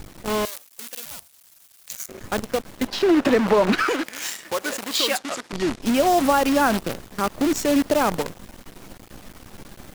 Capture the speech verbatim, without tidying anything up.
Adică, de ce întrebăm? Poate să duci o discuție cu ei. E o variantă. Acum se întreabă.